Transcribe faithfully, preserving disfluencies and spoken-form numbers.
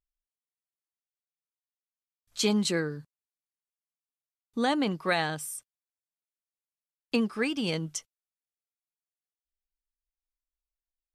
ginger, lemongrass. Ingredient: